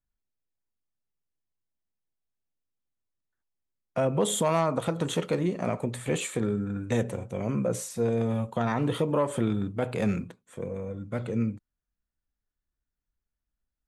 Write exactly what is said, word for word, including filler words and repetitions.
أه، بص انا دخلت الشركه دي، انا كنت فريش في الداتا تمام، بس أه، كان عندي خبره في الباك اند في الباك اند.